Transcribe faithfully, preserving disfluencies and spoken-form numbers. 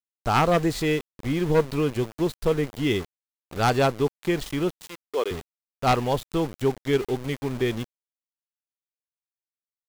তার আদেশে বীরভদ্র যজ্ঞস্থলে গিয়ে রাজা দক্ষের শিরচ্ছেদ করে তার মস্তক যজ্ঞের অগ্নিকুণ্ডে